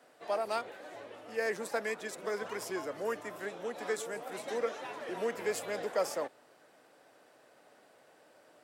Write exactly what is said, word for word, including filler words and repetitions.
Paraná, e é justamente isso que o Brasil precisa, muito, muito investimento em infraestrutura e muito investimento em educação.